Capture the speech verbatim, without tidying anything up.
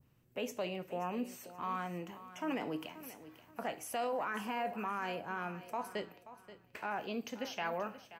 baseball uniforms, baseball uniforms on, on tournament weekends. Tournament weekends. Okay, so I have my um, faucet uh, into the shower,